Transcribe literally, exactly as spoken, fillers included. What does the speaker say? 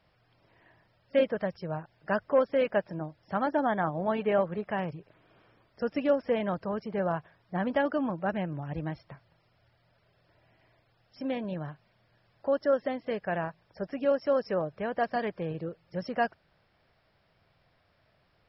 生徒たちは学校生活のさまざまな思い出を振り返り、卒業生の当時では涙ぐむ場面もありました。紙面には、校長先生から卒業証書を手渡されている女子学